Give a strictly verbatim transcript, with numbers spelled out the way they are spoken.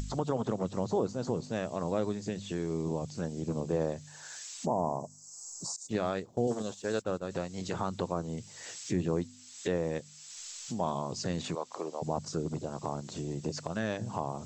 もちろんもちろんもちろん、そうですね、そうですね。あの、外国人選手は常にいるので、まあ、試合、ホームの試合だったらだいたいにじはんとかに球場行って、まあ、選手が来るのを待つみたいな感じですかね。はい。